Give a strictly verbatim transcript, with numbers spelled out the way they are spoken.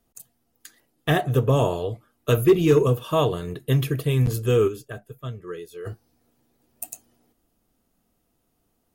At the ball, a video of Holland entertains those at the fundraiser.